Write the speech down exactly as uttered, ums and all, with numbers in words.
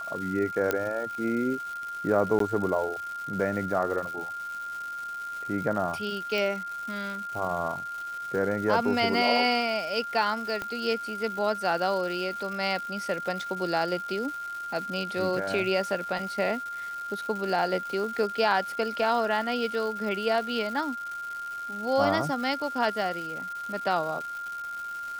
अब ये कह रहे हैं कि या तो उसे बुलाओ, दैनिक जागरण को, ठीक है ना? ठीक है। हम्म हाँ, कह रहे हैं कि अब मैंने एक काम करती हूँ, ये चीजें बहुत ज्यादा हो रही है तो मैं अपनी सरपंच को बुला लेती हूँ, अपनी जो चिड़िया सरपंच है उसको बुला लेती हूँ, क्योंकि आजकल क्या हो रहा है ना, ये जो घड़िया भी है ना वो हाँ? है ना समय को खा जा रही है। बताओ आप।